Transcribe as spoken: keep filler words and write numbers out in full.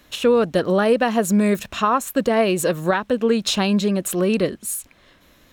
assured that Labor has moved past the days of rapidly changing its leaders.